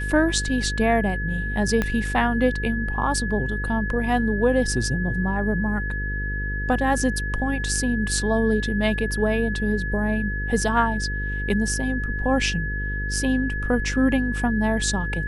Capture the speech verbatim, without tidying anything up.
At first he stared at me as if he found it impossible to comprehend the witticism of my remark, but as its point seemed slowly to make its way into his brain, his eyes, in the same proportion, seemed protruding from their sockets.